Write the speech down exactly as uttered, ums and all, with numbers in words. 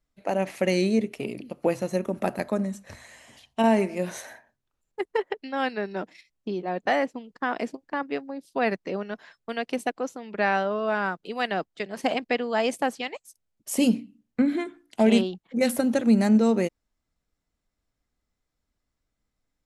para freír, que lo puedes hacer con patacones. Ay, Dios. No, no, no. Sí, la verdad es un, ca- es un cambio muy fuerte. Uno, uno que está acostumbrado a... Y bueno, yo no sé, ¿en Perú hay estaciones? Sí, ujú. Ahorita Ok. ya están terminando